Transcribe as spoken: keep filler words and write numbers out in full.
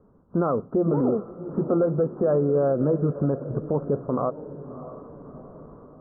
Nou, Kimberly, superleuk dat jij uh, meedoet met de podcast van Art.